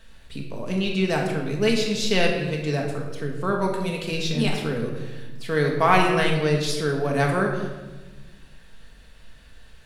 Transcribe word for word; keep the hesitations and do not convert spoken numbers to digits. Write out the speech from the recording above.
people. And you do that through relationship, you can do that for, through verbal communication, yeah. through through body language, through whatever.